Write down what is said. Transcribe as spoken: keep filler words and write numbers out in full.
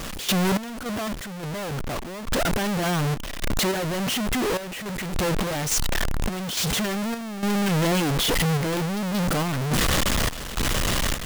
She would not go back to her bed, but walked up and down, till I ventured to urge her to take rest, when she turned on me in a rage and bade me be gone.